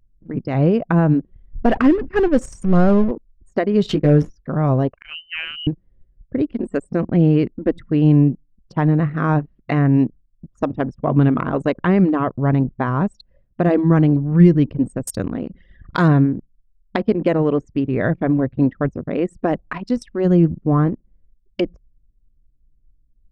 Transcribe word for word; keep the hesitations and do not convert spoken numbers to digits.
every day. Um, but I'm kind of a slow, steady as she goes girl. Like I am pretty consistently between ten and a half and sometimes twelve minute miles. Like I am not running fast, but I'm running really consistently. Um, I can get a little speedier if I'm working towards a race, but I just really want